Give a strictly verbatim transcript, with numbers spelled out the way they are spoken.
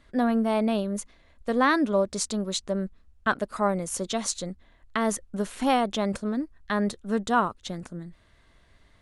Knowing their names, the landlord distinguished them, at the coroner's suggestion, as the fair gentleman and the dark gentleman.